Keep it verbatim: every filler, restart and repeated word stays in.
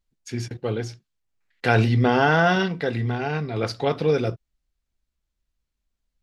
Sí sé cuál es. Calimán, Calimán, a las cuatro de la